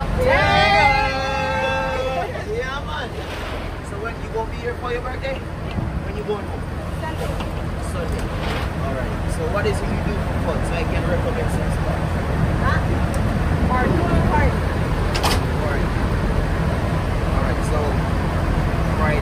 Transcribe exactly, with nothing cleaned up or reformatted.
Yeah! Yeah, man. So when you gonna be here for your birthday? When you going home? Sunday. Sunday. Alright. So what is it you do for fun so I can recommend some stuff? Huh? Party. Party. Party. Alright, so Friday.